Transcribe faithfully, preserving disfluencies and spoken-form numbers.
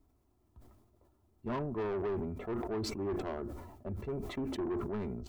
Young girl waving turquoise leotard and pink tutu with wings.